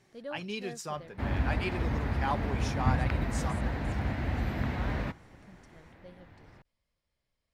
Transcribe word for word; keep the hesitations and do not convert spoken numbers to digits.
They don't I needed something, man. I needed a little cowboy shot. I needed something.